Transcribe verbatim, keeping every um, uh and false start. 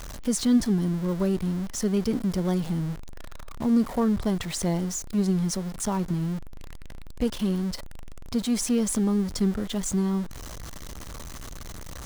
His gentlemen were waiting, so they didn't delay him. Only Cornplanter says, using his old side name, "Big Hand, did you see us among the timber just now?"